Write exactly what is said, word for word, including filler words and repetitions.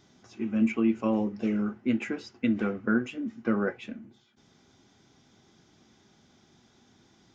eventually followed their interests in divergent directions.